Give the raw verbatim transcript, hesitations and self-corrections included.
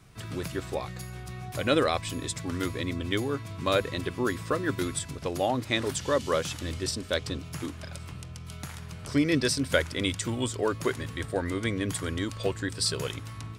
with your flock. Another option is to remove any manure, mud, and debris from your boots with a long-handled scrub brush and a disinfectant boot bath. Clean and disinfect any tools or equipment before moving them to a new poultry facility.